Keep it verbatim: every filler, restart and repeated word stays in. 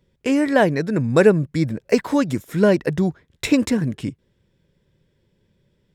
Airline ꯑꯗꯨꯅ ꯃꯔꯝ ꯄꯤꯗꯅ ꯑꯩꯈꯣꯏꯒꯤ ꯐ꯭ꯂꯥꯏꯠ ꯑꯗꯨ ꯊꯦꯡꯊꯍꯟꯈꯤ꯫